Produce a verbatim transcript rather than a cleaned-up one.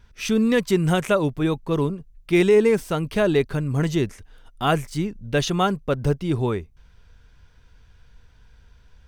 शून्य चिन्हाचा उपयोग करून केलेले संख्यालेखन म्हणजेच आजची दशमान पद्धती होय.